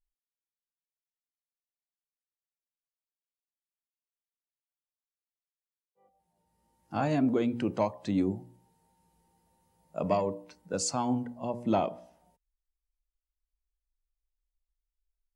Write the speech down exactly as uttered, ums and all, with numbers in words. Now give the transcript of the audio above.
I am going to talk to you about the sound of love.